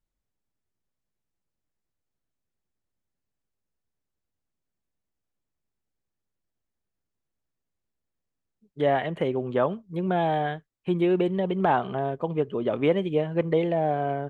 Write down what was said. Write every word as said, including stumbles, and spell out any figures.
Dạ em thấy cũng giống, nhưng mà hình như bên bên mảng à, công việc của giáo viên ấy chị kia gần đây là